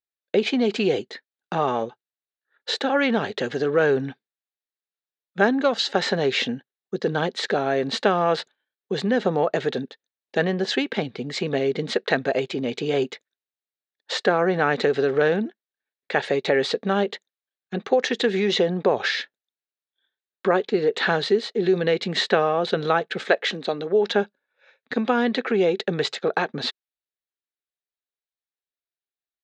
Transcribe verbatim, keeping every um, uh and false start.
eighteen eighty-eight, Arles. Starry night over the Rhone. Van Gogh's fascination with the night sky and stars was never more evident than in the three paintings he made in September eighteen eighty-eight. Starry Night over the Rhone, Café Terrace at Night, and Portrait of Eugène Bosch. Brightly lit houses, illuminating stars and light reflections on the water, combined to create a mystical atmosphere.